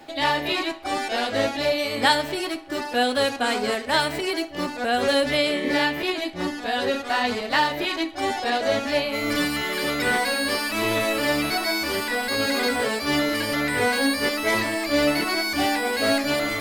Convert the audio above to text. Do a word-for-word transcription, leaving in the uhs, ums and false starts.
La fille du coupeur de blé, la fille du coupeur de paille, la fille du coupeur de blé, la fille du coupeur de paille, la fille du coupeur de blé.